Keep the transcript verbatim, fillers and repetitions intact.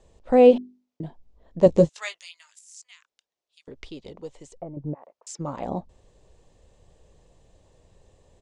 Pray that the thread may not snap, he repeated with his enigmatic smile.